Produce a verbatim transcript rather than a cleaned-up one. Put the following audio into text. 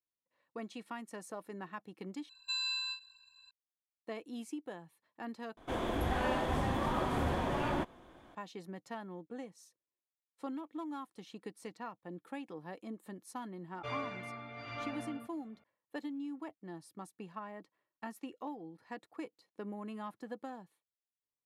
When she finds herself in the happy condition, their easy birth and her Pash's maternal bliss, for not long after she could sit up and cradle her infant son in her arms, she was informed that a new wet nurse must be hired, as the old had quit the morning after the birth.